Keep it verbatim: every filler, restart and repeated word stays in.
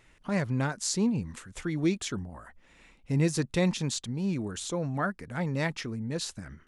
I have not seen him for three weeks or more, and his attentions to me were so marked I naturally missed them.